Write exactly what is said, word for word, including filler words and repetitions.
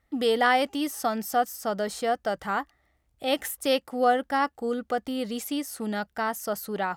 बेलायती संसद सदस्य तथा एक्सचेक्वरका कुलपति ऋषि सुनकका ससुरा